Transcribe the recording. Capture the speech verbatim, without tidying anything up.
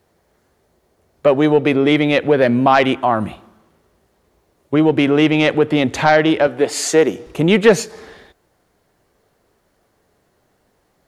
but we will be leaving it with a mighty army. We will be leaving it with the entirety of this city. Can you just...